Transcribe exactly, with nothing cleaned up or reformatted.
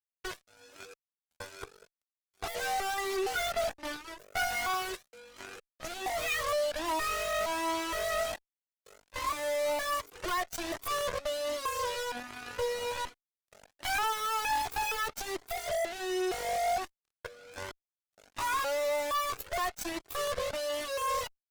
What you